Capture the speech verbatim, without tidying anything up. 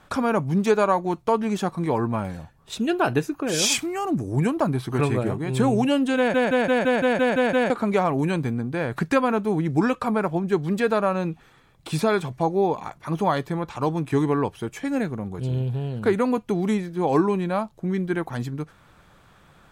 카메라 문제다라고 떠들기 시작한 게 얼마예요? 십 년도 안 됐을 거예요. 십 년은 뭐 오 년도 안 됐을 거예요. 제 기억에. 음. 제가 오 년 전에 시작한 게 한 오 년 됐는데 그때만 해도 이 몰래카메라 범죄 문제다라는 기사를 접하고 방송 아이템을 다뤄본 기억이 별로 없어요. 최근에 그런 거지. 음흠. 그러니까 이런 것도 우리 언론이나 국민들의 관심도